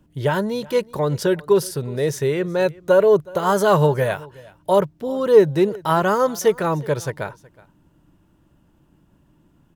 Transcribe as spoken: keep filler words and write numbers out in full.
Yanni के concert को सुनने से मैं तरोताज़ा हो गया और पूरे दिन आराम से काम कर सका।